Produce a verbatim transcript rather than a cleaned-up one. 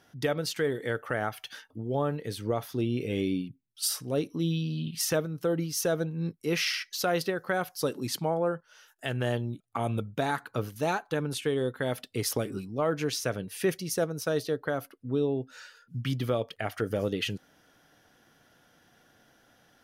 demonstrator aircraft. One is roughly a slightly seven thirty-seven-ish sized aircraft, slightly smaller. And then on the back of that demonstrator aircraft, a slightly larger seven fifty-seven sized aircraft will be developed after validation.